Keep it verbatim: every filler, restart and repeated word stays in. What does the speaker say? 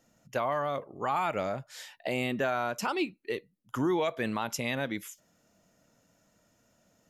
Dara Rada. And uh, Tommy it grew up in Montana before